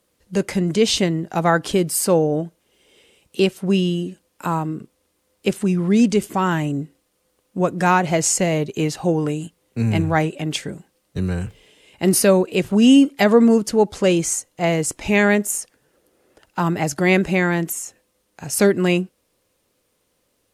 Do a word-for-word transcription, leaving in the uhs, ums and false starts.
the condition of our kid's soul if we um, if we redefine what God has said is holy mm. and right and true. Amen. And so if we ever move to a place as parents, um, as grandparents, uh, certainly